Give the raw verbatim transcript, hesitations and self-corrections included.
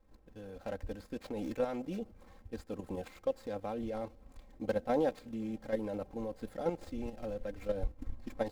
charakterystycznej Irlandii. Jest to również Szkocja, Walia, Bretania, czyli kraina na północy Francji, ale także hiszpańskie